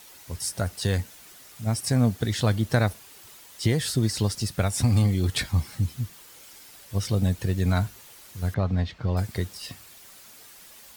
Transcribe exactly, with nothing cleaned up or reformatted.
v podstate na scénu prišla gitara tiež v súvislosti s pracovným výučom. V poslednej triede na základnej škole, keď